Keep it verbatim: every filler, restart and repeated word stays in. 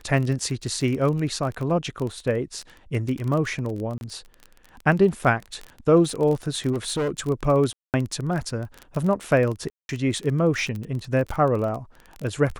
tendency to see only psychological states in the emotional ones, and in fact, those authors who have sought to oppose mind to matter have not failed to introduce emotion into their parallel as representation